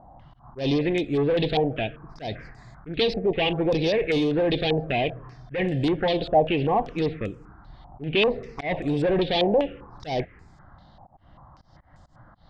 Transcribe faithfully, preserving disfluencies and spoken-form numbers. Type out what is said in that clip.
while using a user-defined stack. In case if you configure here a user-defined stack, then default stack is not useful. In case of user-defined stack,